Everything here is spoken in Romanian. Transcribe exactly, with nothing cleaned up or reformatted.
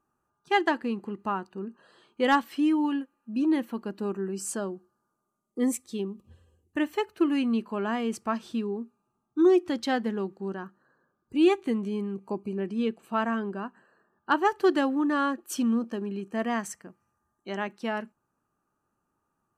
chiar dacă inculpatul era fiul binefăcătorului său. În schimb, prefectul lui Nicolae Spahiu nu-i tăcea deloc gura. Prieten din copilărie cu Faranga, avea totdeauna ținută militarească. Era chiar